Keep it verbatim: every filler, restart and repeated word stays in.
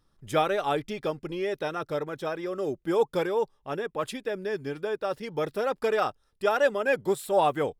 જ્યારે આઈ.ટી. કંપનીએ તેના કર્મચારીઓનો ઉપયોગ કર્યો અને પછી તેમને નિર્દયતાથી બરતરફ કર્યા ત્યારે મને ગુસ્સો આવ્યો.